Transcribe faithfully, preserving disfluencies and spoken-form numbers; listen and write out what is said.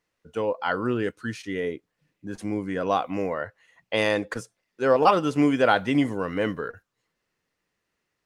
adult, I really appreciate this movie a lot more. And because there are a lot of this movie that I didn't even remember.